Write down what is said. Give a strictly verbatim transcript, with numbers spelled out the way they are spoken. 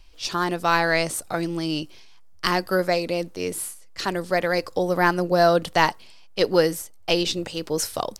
China virus only aggravated this kind of rhetoric all around the world that it was Asian people's fault.